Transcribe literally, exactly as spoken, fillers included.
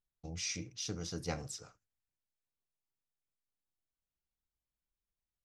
情绪，是不是这样子啊？